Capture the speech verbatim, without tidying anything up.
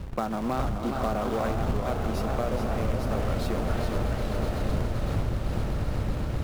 Panamá y Paraguay participaron en esta ocasión.